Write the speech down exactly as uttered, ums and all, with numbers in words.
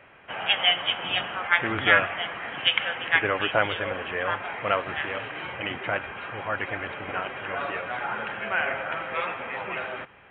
And then Jim He was, uh, I did overtime with him in the jail when I was with C O, and he tried so hard to convince me not to go C O.